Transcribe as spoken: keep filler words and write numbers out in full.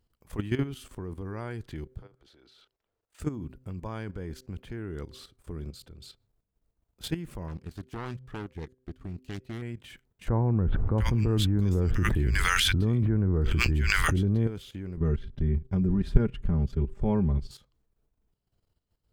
for use for a variety of purposes. Food and bio-based materials, for instance. Sea Farm is a joint project between K T H, Chalmers, Gothenburg University, University, Lund University, University, Linnaeus University, and the research council Formas.